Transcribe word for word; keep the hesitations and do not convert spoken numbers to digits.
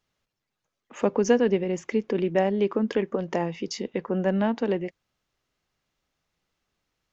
Fu accusato di avere scritto libelli contro il pontefice e condannato alle decapitazioni.